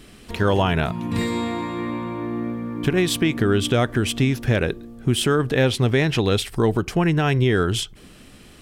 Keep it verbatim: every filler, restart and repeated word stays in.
Carolina. Today's speaker is Doctor Steve Pettit, who served as an evangelist for over twenty-nine years